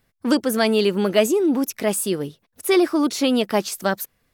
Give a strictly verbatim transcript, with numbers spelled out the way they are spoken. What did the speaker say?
Вы позвонили в магазин «Будь красивой» в целях улучшения качества обслуживания.